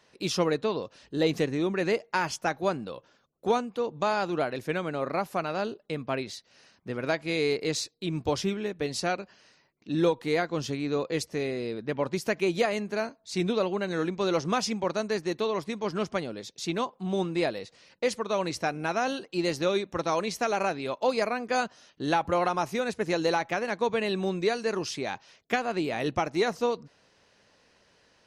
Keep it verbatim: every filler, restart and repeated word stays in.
Y sobre todo, la incertidumbre de ¿hasta cuándo? ¿Cuánto va a durar el fenómeno Rafa Nadal en París? De verdad que es imposible pensar lo que ha conseguido este deportista, que ya entra, sin duda alguna, en el Olimpo de los más importantes de todos los tiempos, no españoles, sino mundiales. Es protagonista Nadal y desde hoy protagonista la radio. Hoy arranca la programación especial de la cadena COPE en el Mundial de Rusia. Cada día el partidazo